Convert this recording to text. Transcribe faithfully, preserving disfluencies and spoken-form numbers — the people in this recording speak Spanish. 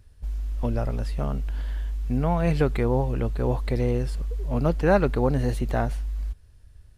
o la relación no es lo que vos lo que vos querés o no te da lo que vos necesitas,